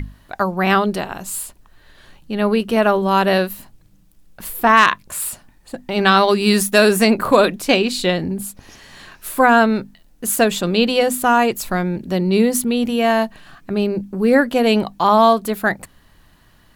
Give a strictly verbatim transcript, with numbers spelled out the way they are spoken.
around us. You know, we get a lot of facts, and I'll use those in quotations, from social media sites, from the news media. I mean, we're getting all different